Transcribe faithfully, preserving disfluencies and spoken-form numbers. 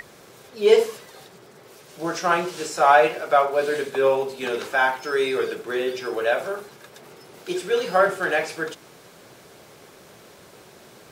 If we're trying to decide about whether to build, you know, the factory or the bridge or whatever, it's really hard for an expert